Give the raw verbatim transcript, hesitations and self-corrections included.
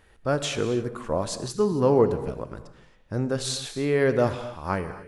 But surely the cross is the lower development, and the sphere the higher.